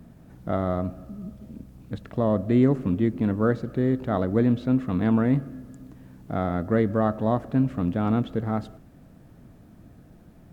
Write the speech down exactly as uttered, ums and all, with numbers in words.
uh, Mister Claude Deal from Duke University, Tolly Williamson from Emory, uh, Gray Brock Lofton from John Umstead Hospital,